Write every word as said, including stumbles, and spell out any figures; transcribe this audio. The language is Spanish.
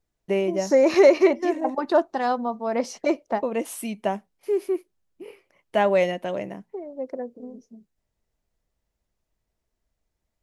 de ella. Sí, tiene muchos traumas, pobrecita. Pobrecita. Está buena, está buena. Sí, yo creo que sí.